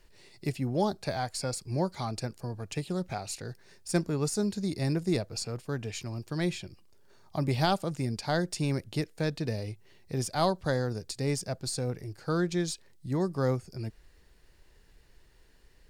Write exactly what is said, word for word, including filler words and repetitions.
If you want to access more content from a particular pastor, simply listen to the end of the episode for additional information. On behalf of the entire team at Get Fed Today, it is our prayer that today's episode encourages your growth in the